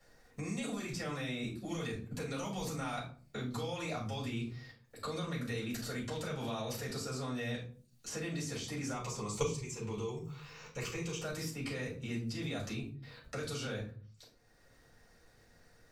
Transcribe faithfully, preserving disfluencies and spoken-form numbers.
neuveriteľnej úrode. Ten robot na góly a body Conor McDavid, ktorý potreboval v tejto sezóne sedemdesiatštyri zápasov na stoštyridsať bodov, tak v tejto štatistike je deviaty, pretože